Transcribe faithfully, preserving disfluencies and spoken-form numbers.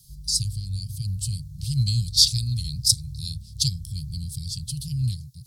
撒非拉犯罪并没有牵连整个教会，你有没有发现？就他们两个